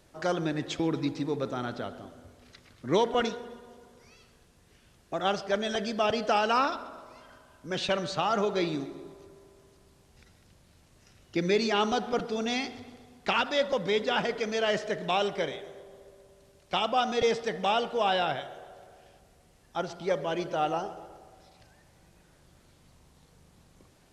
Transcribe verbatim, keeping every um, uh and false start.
कल मैंने छोड़ दी थी वो बताना चाहता हूं। रो पड़ी और अर्ज करने लगी, बारी ताला मैं शर्मसार हो गई हूं कि मेरी आमद पर तूने काबे को भेजा है कि मेरा इस्तिकबाल करे। काबा मेरे इस्तिकबाल को आया है। अर्ज किया, बारी ताला